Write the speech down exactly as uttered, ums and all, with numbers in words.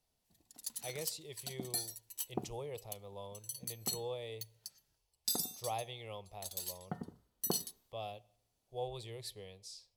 I guess if you enjoy your time alone and enjoy driving your own path alone, but what was your experience?